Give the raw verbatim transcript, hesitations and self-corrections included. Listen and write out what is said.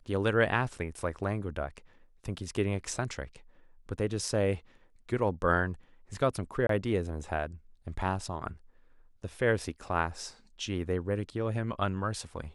The illiterate athletes like Languedoc think he's getting eccentric, but they just say, good old Byrne, he's got some queer ideas in his head, and pass on. The Pharisee class, gee, they ridicule him unmercifully.